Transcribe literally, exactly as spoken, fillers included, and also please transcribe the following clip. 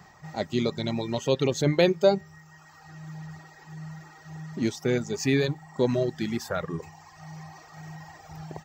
Aquí lo tenemos nosotros en venta y ustedes deciden cómo utilizarlo.